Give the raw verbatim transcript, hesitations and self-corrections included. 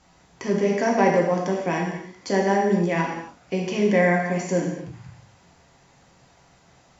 Tribeca by the Waterfront, Jalan Minyak and Canberra Crescent